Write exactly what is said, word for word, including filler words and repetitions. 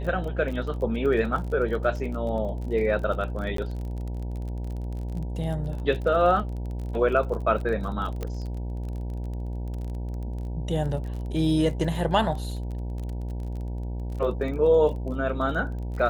eran muy cariñosos conmigo y demás, pero yo casi no llegué a tratar con ellos. Entiendo. Yo estaba abuela por parte de mamá, pues. Entiendo. ¿Y tienes hermanos? Yo tengo una hermana,